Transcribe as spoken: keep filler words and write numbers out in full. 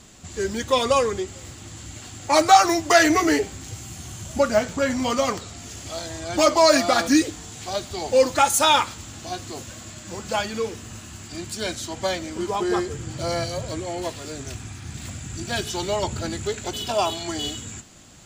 èmi kọ́ ọlọ́run ni ọlọ́run gbé inú mi mo dẹ̀ gbé inú ọlọ́run gbogbo ìgbà tí òrùka sáà mo ń dá yín lóhùn. ní tí ẹ̀ sọ báyìí ni wípé ọlọ́run wà pẹ̀lú ẹ̀ náà ìdá ìsọ lọ́rọ̀ kan ni pé ọtí táwa mú yín